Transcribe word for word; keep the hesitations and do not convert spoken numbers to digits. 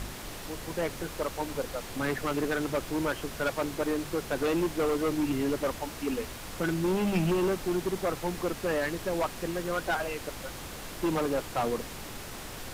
मोठमोठे actors perform करतात. महेश मांजरेकरांपासून अशोक सराफांपर्यंत सगळ्यांनीच जवळजवळ मी लिहिलेलं परफॉर्म केलंय. पण मी लिहिलेलं कोणीतरी परफॉर्म करतोय आणि त्या वाक्यांना जेव्हा टाळ्या येतात ते मला जास्त आवडतं.